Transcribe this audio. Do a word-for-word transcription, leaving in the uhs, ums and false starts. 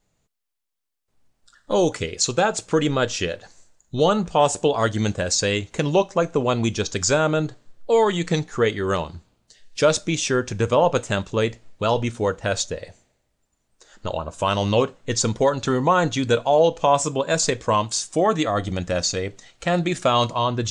Okay, so that's pretty much it. One possible argument essay can look like the one we just examined, or you can create your own. Just be sure to develop a template well before test day. Now, on a final note, it's important to remind you that all possible essay prompts for the argument essay can be found on the